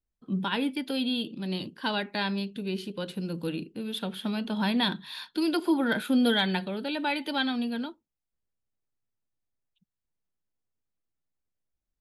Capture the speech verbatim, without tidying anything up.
বাড়িতে তৈরি মানে খাবারটা আমি একটু বেশি পছন্দ করি, তবে সব সময় তো হয় না। তুমি তো খুব রা- সুন্দর রান্না করো, তাহলে বাড়িতে বানাওনি কেন?